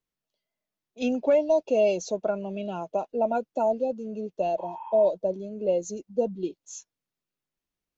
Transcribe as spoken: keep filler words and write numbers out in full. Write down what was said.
In quella che è soprannominata la "Battaglia d'Inghilterra" o, dagli inglesi, "The Blitz".